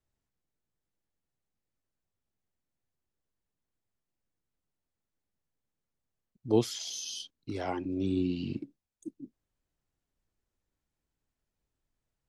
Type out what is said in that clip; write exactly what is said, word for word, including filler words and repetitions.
بص يعني